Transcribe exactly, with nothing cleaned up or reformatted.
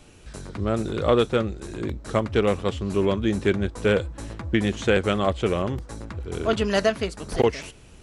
Mən adətən kompüter arxasında olanda internetdə bir neçə səhifəni açıram. O cümlədən Facebook səhifə.